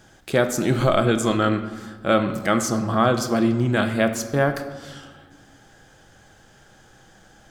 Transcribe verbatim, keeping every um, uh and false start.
Kerzen überall, sondern ähm, ganz normal. Das war die Nina Herzberg.